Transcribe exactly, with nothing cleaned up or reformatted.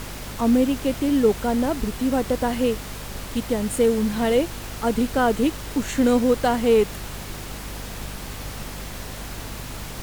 अमेरिकेतील लोकांना भीती वाटत आहे की त्यांचे उन्हाळे अधिकाधिक उष्ण होत आहेत.